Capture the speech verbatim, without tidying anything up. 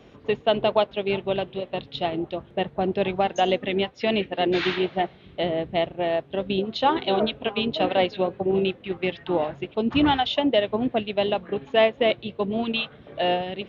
sessantaquattro virgola due per cento. Per quanto riguarda le premiazioni saranno divise eh, per provincia e ogni provincia avrà i suoi comuni più virtuosi. Continuano a scendere comunque a livello abruzzese i comuni eh,